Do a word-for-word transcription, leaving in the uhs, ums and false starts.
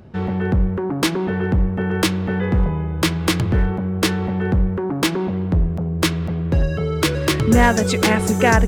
Now that you asked, we gotta